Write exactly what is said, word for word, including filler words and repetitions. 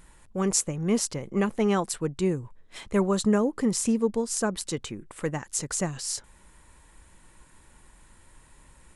Once they missed it, nothing else would do. There was no conceivable substitute for that success.